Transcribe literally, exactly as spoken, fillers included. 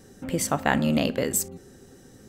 piss off our new neighbours.